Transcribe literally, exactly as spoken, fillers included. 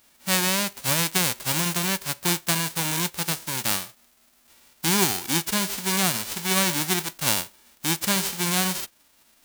해외에 저에게 검은 돈을 갖고 있다는 소문이 퍼졌습니다. 이후 이천십이 년 십이월 육일부터 이천십이 년